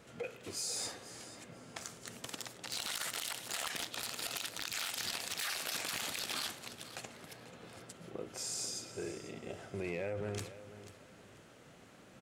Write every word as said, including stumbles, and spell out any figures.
base. Let's see, Lee Evans.